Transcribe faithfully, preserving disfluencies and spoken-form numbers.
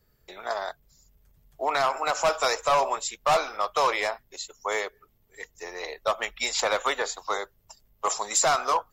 una, una, una falta de Estado municipal notoria, que se fue este, de dos mil quince a la fecha, se fue profundizando,